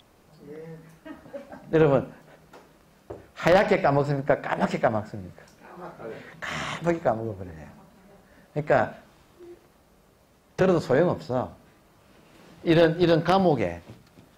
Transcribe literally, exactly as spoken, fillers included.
예. 여러분 하얗게 까먹습니까? 까맣게 까먹습니까? 까맣게 까먹어버려요. 그러니까 들어도 소용없어. 이런 이런 감옥에